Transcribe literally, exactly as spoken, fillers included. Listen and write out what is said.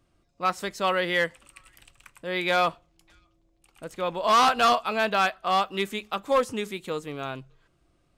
Last fix all right here. There you go. Let's go. Oh, no. I'm gonna die. Oh, Newfie. Of course Newfie kills me, man.